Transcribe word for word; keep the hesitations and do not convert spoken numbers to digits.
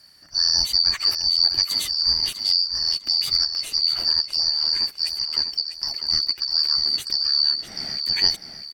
Já jsem ještě v nás vrací se ještě se ještě se ještě se takže